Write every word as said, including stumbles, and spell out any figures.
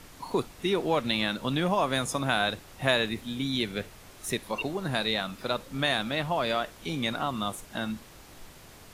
sjuttio i ordningen. Och nu har vi en sån här här är ditt liv situation här igen. För att med mig har jag ingen annans än